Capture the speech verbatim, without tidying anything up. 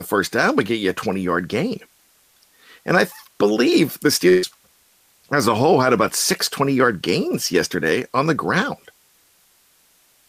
the first down would get you a twenty-yard gain. And I th- believe the Steelers as a whole had about six twenty-yard gains yesterday on the ground.